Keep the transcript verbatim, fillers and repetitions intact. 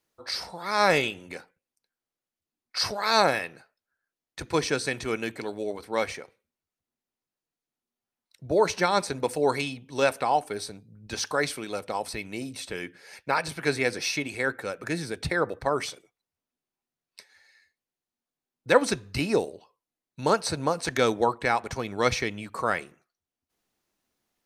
trying, trying to push us into a nuclear war with Russia. Boris Johnson, before he left office and disgracefully left office, he needs to, not just because he has a shitty haircut, because he's a terrible person. There was a deal months and months ago worked out between Russia and Ukraine.